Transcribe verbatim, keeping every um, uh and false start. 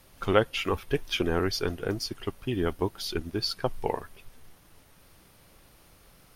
Collection of dictionaries and encyclopedia books in this cupboard.